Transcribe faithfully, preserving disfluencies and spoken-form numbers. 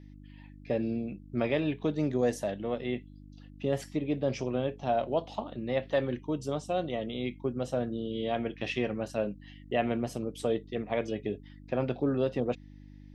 كان مجال الكودينج واسع، اللي هو ايه، في ناس كتير جدا شغلانتها واضحه ان هي بتعمل كودز مثلا، يعني ايه كود مثلا، يعمل كاشير مثلا، يعمل مثلا ويب سايت، يعمل حاجات زي كده. الكلام ده كله دلوقتي ما